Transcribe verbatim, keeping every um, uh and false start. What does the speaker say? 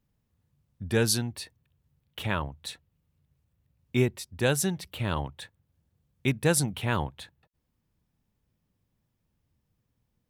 Doesn't count. It doesn't count. It doesn't count.